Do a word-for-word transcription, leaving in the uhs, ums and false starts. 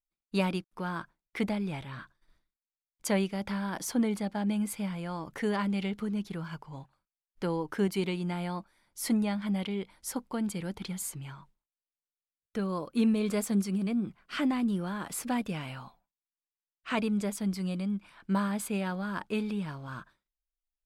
야립과 그달랴라. 저희가 다 손을 잡아 맹세하여 그 아내를 보내기로 하고 또 그 죄를 인하여 순양 하나를 속건제로 드렸으며 또 임멜 자손 중에는 하나니와 스바디아요 하림 자손 중에는 마아세야와 엘리야와